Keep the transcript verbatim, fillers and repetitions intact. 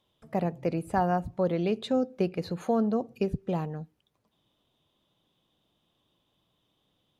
caracterizadas por el hecho de que su fondo es plano.